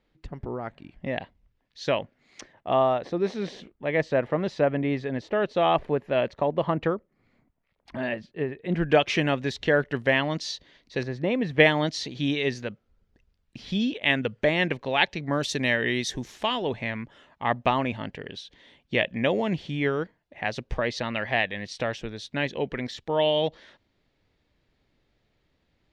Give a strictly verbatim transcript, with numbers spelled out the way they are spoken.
Temporaki. Yeah. So, uh, so this is, like I said, from the seventies, and it starts off with, uh, it's called The Hunter. Uh, it's, uh, introduction of this character, Valance. It says his name is Valance. He is the He and the band of galactic mercenaries who follow him are bounty hunters. Yet no one here has a price on their head. And it starts with this nice opening sprawl.